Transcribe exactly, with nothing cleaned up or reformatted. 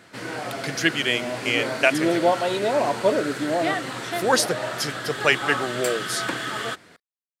contributing in that. You really want my email? I'll put it if you want. Yeah, sure. Forced to, to, to play bigger roles.